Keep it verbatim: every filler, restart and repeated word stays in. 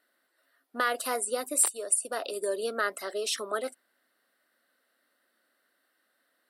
مرکزیت سیاسی و اداری منطقه شمال